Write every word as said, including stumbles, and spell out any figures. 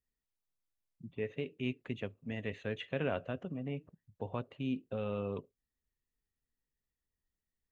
जैसे एक जब मैं रिसर्च कर रहा था तो मैंने एक बहुत ही